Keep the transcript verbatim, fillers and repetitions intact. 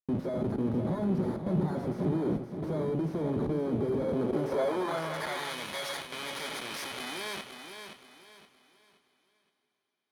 that includes the and, and passes through. So this will include data in the P C I E line,